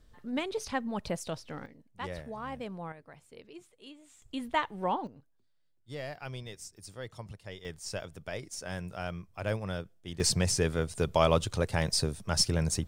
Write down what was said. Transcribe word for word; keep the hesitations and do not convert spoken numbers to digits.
Men just have more testosterone. That's yeah, why yeah. they're more aggressive. Is is is that wrong? Yeah, I mean, it's it's a very complicated set of debates, and um, I don't want to be dismissive of the biological accounts of masculinity